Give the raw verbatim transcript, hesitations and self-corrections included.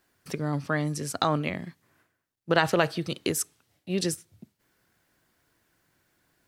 Instagram friends is on there. But I feel like you can, it's, you just